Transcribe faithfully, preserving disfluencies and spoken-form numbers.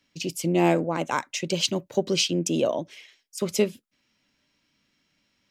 you to know why that traditional publishing deal sort of